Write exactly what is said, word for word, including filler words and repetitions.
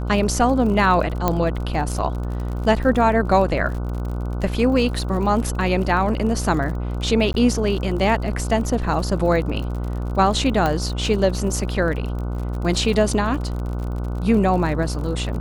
I am seldom now at Elmwood Castle. Let her daughter go there. The few weeks or months I am down in the summer, she may easily in that extensive house avoid me. While she does, she lives in security. When she does not, you know my resolution.